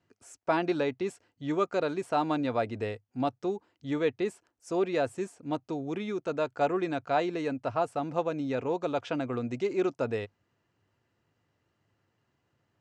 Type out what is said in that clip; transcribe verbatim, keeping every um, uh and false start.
Spondylitis ಯುವಕರಲ್ಲಿ ಸಾಮಾನ್ಯವಾಗಿದೆ ಮತ್ತು ಯುವೆಟಿಸ್, ಸೋರಿಯಾಸಿಸ್ ಮತ್ತು ಉರಿಯೂತದ ಕರುಳಿನ ಕಾಯಿಲೆಯಂತಹ ಸಂಭವನೀಯ ರೋಗಲಕ್ಷಣಗಳೊಂದಿಗೆ ಇರುತ್ತದೆ.